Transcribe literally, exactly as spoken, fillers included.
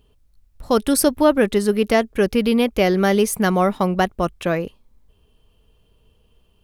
photo ছপোৱা প্ৰতিযোগিতাত প্ৰতিদিনে তেল মালিচ নামৰ সংবাদপত্ৰই